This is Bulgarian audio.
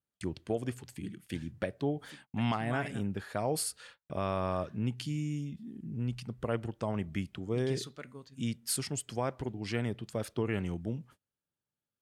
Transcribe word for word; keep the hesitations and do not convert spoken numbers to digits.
Ти от Пловдив, от Филипето, Майна, In The House. А, Ники, Ники направи брутални битове. Ники е супер готин. И всъщност това е продължението, това е втория ни албум.